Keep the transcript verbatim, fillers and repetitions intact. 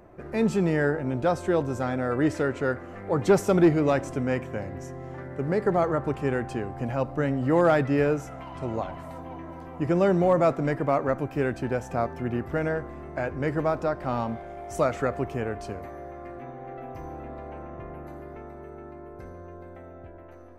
An engineer, an industrial designer, a researcher, or just somebody who likes to make things, the MakerBot Replicator two can help bring your ideas to life. You can learn more about the MakerBot Replicator two desktop three D printer at makerbot dot com slash replicator two.